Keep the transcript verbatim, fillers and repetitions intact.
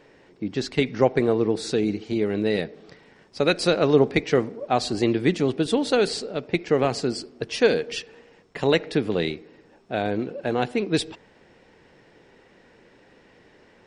You just keep dropping a little seed here and there. So that's a, a little picture of us as individuals, but it's also a, a picture of us as a church, collectively. And, and I think this...